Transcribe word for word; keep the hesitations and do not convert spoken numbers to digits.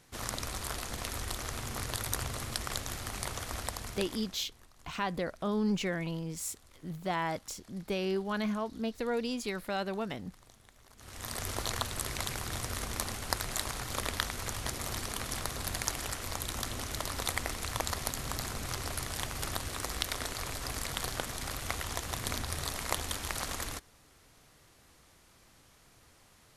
They each had their own journeys that they want to help make the road easier for other women.